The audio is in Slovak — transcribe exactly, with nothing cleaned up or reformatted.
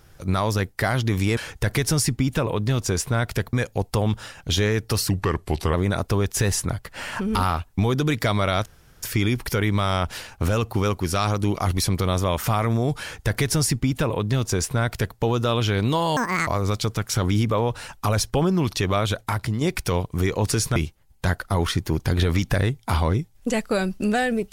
naozaj každý vie. Tak keď som si pýtal od neho cesnak, tak mi o tom, že je to super potravina a to je cesnak. Mm-hmm. A môj dobrý kamarát Filip, ktorý má veľkú, veľkú záhradu, až by som to nazval farmu, tak keď som si pýtal od neho cesnak, tak povedal, že no, a začal tak sa vyhýbavo, ale spomenul teba, že ak niekto vie o cesnaku, tak a už si tu. Takže vítaj, ahoj. Ďakujem, veľmi